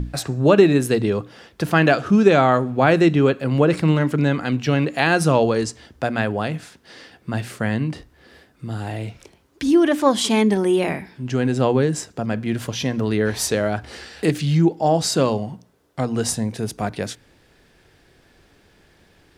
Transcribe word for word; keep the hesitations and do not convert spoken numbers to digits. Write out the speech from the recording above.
asked what it is they do, to find out who they are, why they do it, and what it can learn from them. I'm joined, as always, by my wife, my friend, my... beautiful chandelier. I'm joined, as always, by my beautiful chandelier, Sarah. If you also are listening to this podcast,